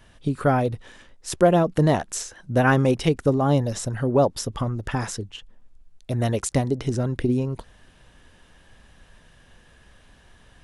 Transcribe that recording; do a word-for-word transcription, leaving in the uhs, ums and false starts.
he cried. "Spread out the nets, that I may take the lioness and her whelps upon the passage," and then extended his unpitying